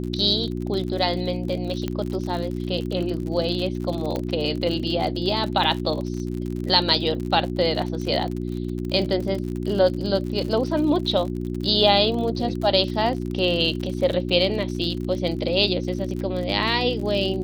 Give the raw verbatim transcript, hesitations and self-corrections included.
aquí culturalmente en México tú sabes que el güey es como que del día a día para todos, la mayor parte de la sociedad. Entonces lo, lo, lo usan mucho y hay muchas parejas que, que se refieren así pues entre ellos. Es así como de, ay güey,